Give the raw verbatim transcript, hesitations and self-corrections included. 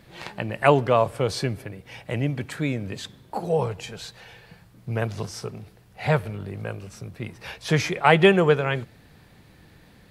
and the Elgar First Symphony, and in between this gorgeous Mendelssohn, heavenly Mendelssohn piece. So she, I don't know whether I'm